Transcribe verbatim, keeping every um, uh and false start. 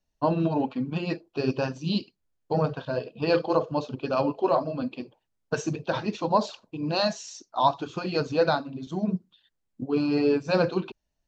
تنمر وكميه تهزيء فوق ما تتخيل. هي الكوره في مصر كده، او الكوره عموما كده، بس بالتحديد في مصر الناس عاطفيه زياده عن اللزوم. وزي ما تقول